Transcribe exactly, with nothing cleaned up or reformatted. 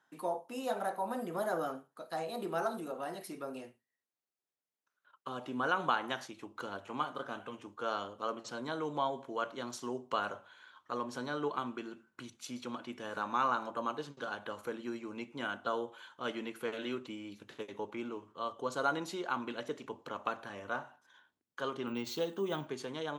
Kopi yang rekomen di mana, Bang? Kayaknya di Malang juga banyak sih, Bang, ya? Uh, di Malang banyak sih juga, cuma tergantung juga. Kalau misalnya lu mau buat yang slow bar, kalau misalnya lu ambil biji cuma di daerah Malang, otomatis nggak ada value uniknya atau uh, unique value di kedai kopi lu. Uh, gua saranin sih ambil aja di beberapa daerah. Kalau di Indonesia itu yang biasanya yang